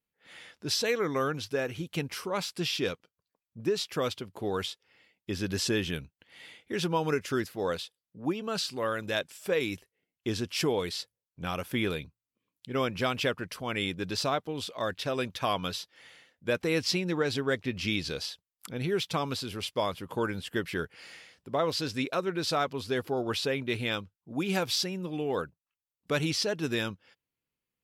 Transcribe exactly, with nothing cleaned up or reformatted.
The sailor learns that he can trust the ship. This trust, of course, is a decision. Here's a moment of truth for us. We must learn that faith is a choice, not a feeling. You know, in John chapter twenty, the disciples are telling Thomas that they had seen the resurrected Jesus. And here's Thomas's response recorded in Scripture. The Bible says, "The other disciples therefore were saying to him, 'We have seen the Lord.' But he said to them,